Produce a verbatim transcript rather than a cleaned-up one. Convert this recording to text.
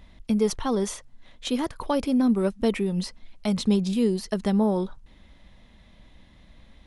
In this palace she had quite a number of bedrooms, and made use of them all.